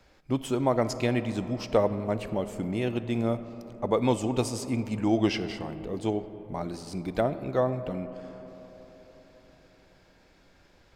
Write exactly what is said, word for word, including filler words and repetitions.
Nutze immer ganz gerne diese Buchstaben, manchmal für mehrere Dinge, aber immer so, dass es irgendwie logisch erscheint. Also mal ist es ein Gedankengang, dann